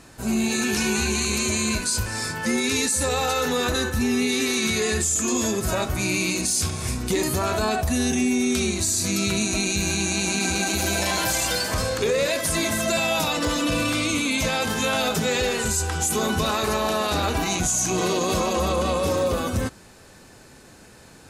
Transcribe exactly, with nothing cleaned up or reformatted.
Τις αμαρτίες σου θα πεις και θα δακρύσεις. Έτσι φτάνουν οι αγάπες στον παράδεισο.